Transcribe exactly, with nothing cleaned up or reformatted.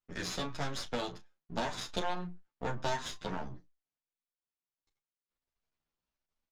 It is sometimes spelled Bachstrom or Bachstrom.